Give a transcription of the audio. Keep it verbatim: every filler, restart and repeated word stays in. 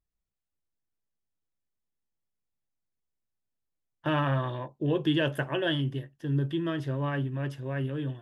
啊，我比较杂乱一点，什么乒乓球啊、羽毛球啊、游泳啊，